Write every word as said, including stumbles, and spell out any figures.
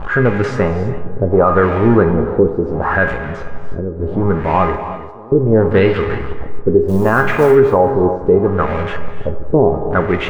doctrine of the same and the other ruling the forces of the heavens and of the human body is mere vagary, but is a natural result of the state of knowledge and thought at which